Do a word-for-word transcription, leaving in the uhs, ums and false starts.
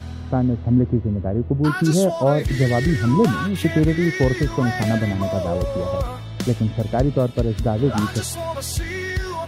पाकिस्तान इस हमले की जिम्मेदारी कबूल की है और जवाबी हमले में सिक्योरिटी फोर्सेस को निशाना बनाने का दावा किया है, लेकिन सरकारी तौर पर इस दावे की